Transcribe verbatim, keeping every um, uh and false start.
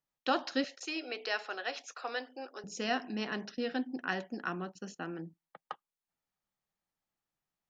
Dort trifft sie mit der von rechts kommenden und sehr mäandrierenden alten Ammer zusammen.